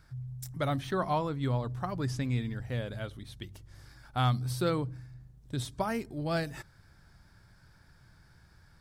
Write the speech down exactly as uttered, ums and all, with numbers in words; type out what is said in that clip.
but I'm sure all of you all are probably singing it in your head as we speak. Um, so despite what